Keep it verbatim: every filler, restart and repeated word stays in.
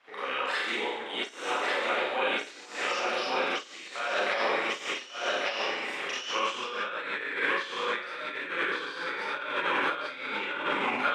con el objetivo y estrategia para el cual los datos modelos para el cabo de los para el cabo de inicios.